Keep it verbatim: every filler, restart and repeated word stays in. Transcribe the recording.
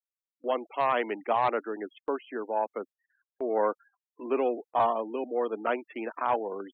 one time in Ghana during his first year of office for little uh, little more than nineteen hours